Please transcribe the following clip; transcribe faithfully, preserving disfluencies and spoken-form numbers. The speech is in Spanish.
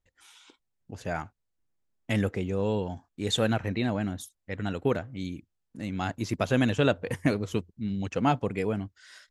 O sea, en lo que yo, y eso en Argentina, bueno, es, era una locura. Y, y, más, y si pasa en Venezuela, pues, mucho más, porque bueno,